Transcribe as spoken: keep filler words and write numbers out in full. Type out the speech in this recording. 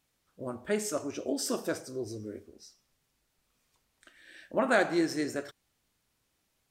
or on Pesach, which are also festivals of miracles. And one of the ideas is that